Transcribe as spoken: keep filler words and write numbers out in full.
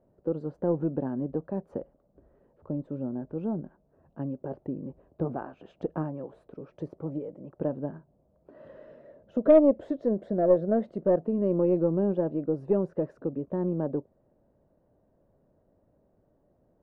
Doktor został wybrany do K C. W końcu żona to żona, a nie partyjny towarzysz, czy anioł stróż, czy spowiednik, prawda? Szukanie przyczyn przynależności partyjnej mojego męża w jego związkach z kobietami ma do